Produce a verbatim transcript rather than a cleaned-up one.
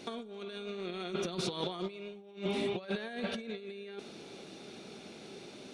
لن انتصر منهم ولكن